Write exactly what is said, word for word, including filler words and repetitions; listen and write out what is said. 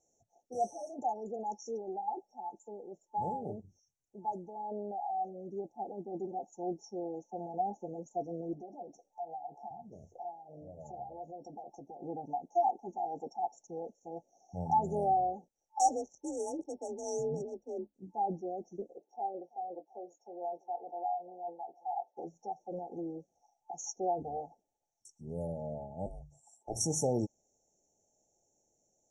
the apartment building actually allowed cats, so it was fine. Oh. But then um, the apartment building got sold to someone else, and they suddenly didn't allow cats. Um, oh. So I wasn't about to get rid of my cat because I was attached to it. So oh. as a as a student with a very limited budget, trying to find a place to rent that would allow me and my cat was definitely a struggle. Yeah, I'm so sorry.